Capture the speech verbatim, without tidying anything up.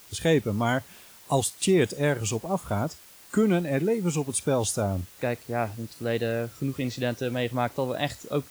schepen. Maar als Tjeerd ergens op afgaat, kunnen er levens op het spel staan. Kijk, ja, in het verleden genoeg incidenten meegemaakt dat we echt ook